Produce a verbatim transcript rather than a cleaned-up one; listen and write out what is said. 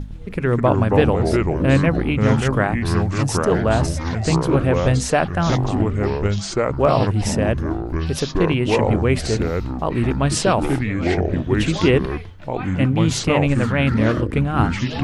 Could have bought my victuals, and I never eat no scraps, and still less things would have been sat down upon. Well, he said, it's a pity it should be wasted. I'll eat it myself. Which he did, and me standing in the rain there looking on.